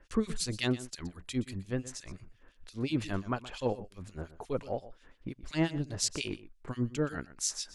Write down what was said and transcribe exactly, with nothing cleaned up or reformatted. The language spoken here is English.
proofs against him were too convincing to leave him much hope of an acquittal. He planned an escape from durance.